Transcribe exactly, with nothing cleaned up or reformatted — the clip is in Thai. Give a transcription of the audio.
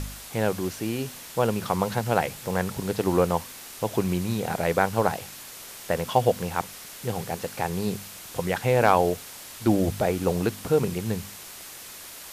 ให้เราดูซิว่าเรามีความมั่งคั่งเท่าไหร่ตรงนั้นคุณก็จะรู้แล้วเนาะว่าคุณมีหนี้อะไรบ้างเท่าไหร่แต่ในข้อหกนี่ครับเรื่องของการจัดการหนี้ผมอยากให้เราดูไปลงลึกเพิ่มอีกนิดนึง